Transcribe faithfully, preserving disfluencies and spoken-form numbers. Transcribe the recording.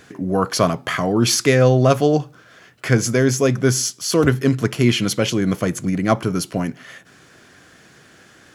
works on a power scale level, because there's like this sort of implication, especially in the fights leading up to this point,